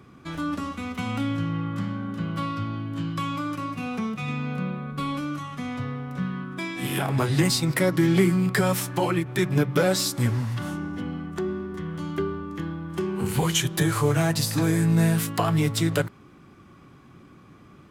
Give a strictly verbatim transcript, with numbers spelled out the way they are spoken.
Я малесенька білинка в полі під небеснім, в очі тихо радість лине, в пам'яті так